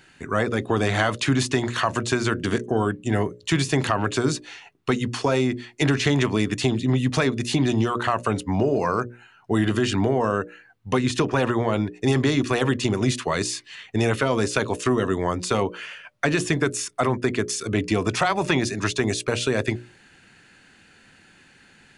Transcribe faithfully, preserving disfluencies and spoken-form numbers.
right? Like where they have two distinct conferences or, or you know, two distinct conferences, but you play interchangeably the teams. I mean, you play the teams in your conference more or your division more, but you still play everyone. In the N B A, you play every team at least twice. In the N F L, they cycle through everyone. So I just think that's – I don't think it's a big deal. The travel thing is interesting, especially I think